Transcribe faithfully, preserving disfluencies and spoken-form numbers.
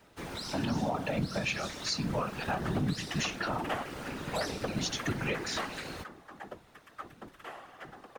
Under wartime pressure, Seaborg had moved to Chicago, where he leased two rigs.